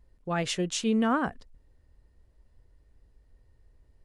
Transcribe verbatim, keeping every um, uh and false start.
Why should she not?